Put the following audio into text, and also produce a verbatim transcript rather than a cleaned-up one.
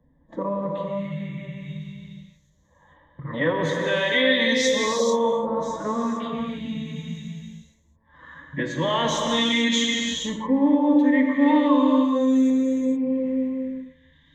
токи, не устарели словно строки, безвластны лишь текут рекой.